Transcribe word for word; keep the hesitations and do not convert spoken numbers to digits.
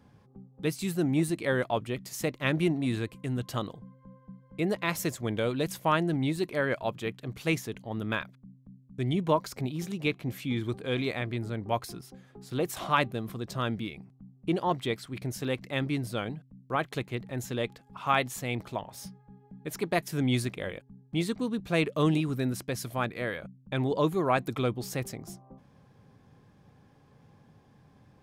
Let's use the music area object to set ambient music in the tunnel. In the assets window, let's find the music area object and place it on the map. The new box can easily get confused with earlier ambient zone boxes, so let's hide them for the time being. In objects, we can select ambient zone, right-click it and select hide same class. Let's get back to the music area. Music will be played only within the specified area and will override the global settings.